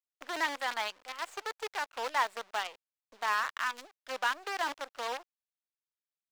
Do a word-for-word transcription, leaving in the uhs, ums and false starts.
गोनां जानाय गासिबो टिकाखौ लाजोब्बाय। दा आं गोबां बेरामफोरखौ